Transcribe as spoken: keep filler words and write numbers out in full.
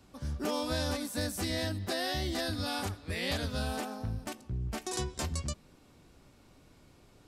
Lo veo y se siente y es la verdad.